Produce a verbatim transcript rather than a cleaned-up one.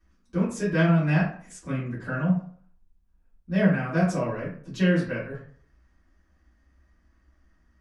"Don't sit down on that," exclaimed the colonel. "There now, that's all right. The chair's better."